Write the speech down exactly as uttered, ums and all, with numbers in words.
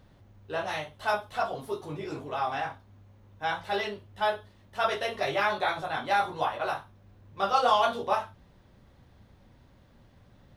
แล้วไงถ้าถ้าผมฝึกคุณที่อื่นคุณเอาไหมฮะถ้าเล่นถ้าถ้าไปเต้นไก่ย่างกลางสนามหญ้าคุณไหวปะล่ะมันก็ร้อนถูกปะ